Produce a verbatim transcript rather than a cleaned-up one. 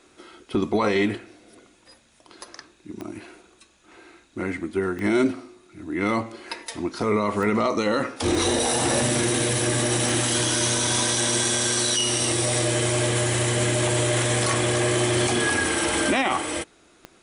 to the blade. Do my measurement there again. There we go. I'm going to cut it off right about there. Now,